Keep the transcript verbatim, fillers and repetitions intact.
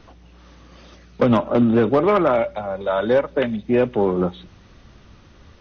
Bueno, de acuerdo a la, a la alerta emitida por las